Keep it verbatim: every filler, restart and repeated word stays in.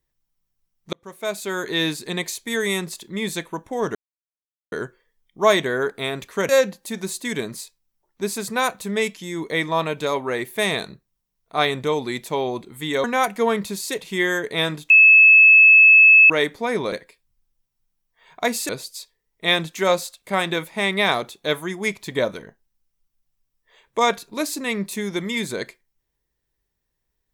The professor is an experienced music reporter, writer, and critic. Said to the students, "This is not to make you a Lana Del Rey fan," Iandoli told V O. "We're not going to sit here and Ray playlist. I sit and just kind of hang out every week together. But listening to the music